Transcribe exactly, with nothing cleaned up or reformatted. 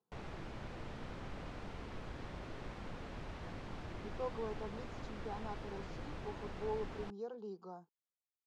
Итоговая таблица чемпионата России по футболу Премьер-лига.